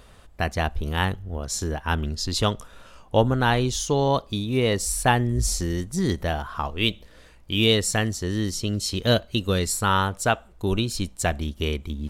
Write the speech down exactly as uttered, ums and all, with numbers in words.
大家平安，我是阿明师兄。我们来说一月三十日的好运。一月三十日星期二，一月三十，古历是十二月二